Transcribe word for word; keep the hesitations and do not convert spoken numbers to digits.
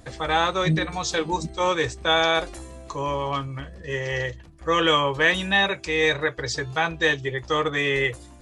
Farad. Hoy tenemos el gusto de estar con eh, Rollo Weiner, que es representante del director de